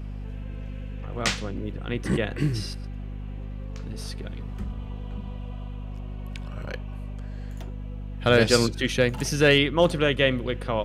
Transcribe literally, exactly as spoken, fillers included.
Right, what else do I need? I need to get this going. All right. Hello, yes. Gentlemen. Touche. This is a multiplayer game with co-op.